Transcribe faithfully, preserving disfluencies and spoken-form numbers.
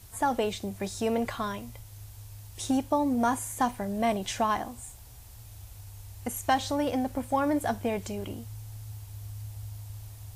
salvation for humankind, people must suffer many trials, especially in the performance of their duty.